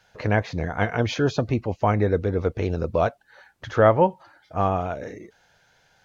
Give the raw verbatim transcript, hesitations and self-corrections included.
connection there. I, I'm sure some people find it a bit of a pain in the butt to travel. Uh,